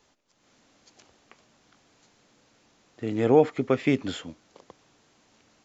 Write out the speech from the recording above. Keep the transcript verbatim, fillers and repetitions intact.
тренировки по фитнесу